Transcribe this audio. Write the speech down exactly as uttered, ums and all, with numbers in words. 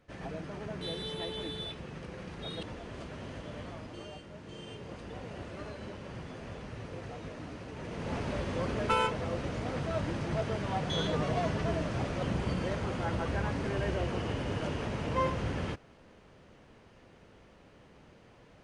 అదంతా కూడా జస్ట్ అయిపోయింది. మధ్యాహ్నానికి రిలీజ్ అవుతుంది.